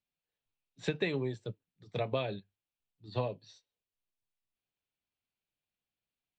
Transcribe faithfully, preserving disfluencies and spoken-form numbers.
Você tem um Insta do trabalho? Dos hobbies?